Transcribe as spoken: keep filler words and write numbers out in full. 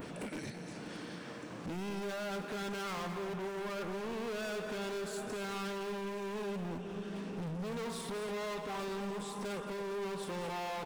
إياك نعبد وإياك نستعين اهدنا الصراط المستقيم صراط